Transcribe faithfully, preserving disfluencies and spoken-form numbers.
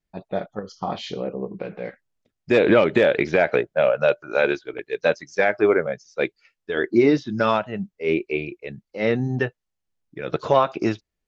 at that first postulate a little bit there. Yeah, no, yeah, exactly. No, and that that is what I did. That's exactly what I meant. It's like there is not an a, a an end. You know, the clock is